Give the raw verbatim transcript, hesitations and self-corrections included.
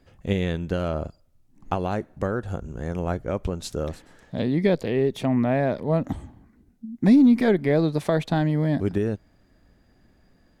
And uh, I like bird hunting, man. I like upland stuff. Hey, you got the itch on that. What? Me and you go together the first time you went? We did.